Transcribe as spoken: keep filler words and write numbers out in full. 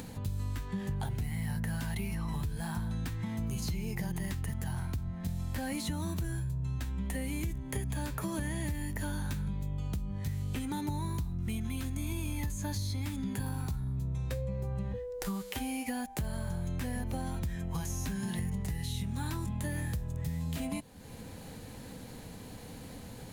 雨上がりほら虹が出てた。大丈夫って言ってた声が今も耳に優しいんだ。時が経てば忘れてしまうって君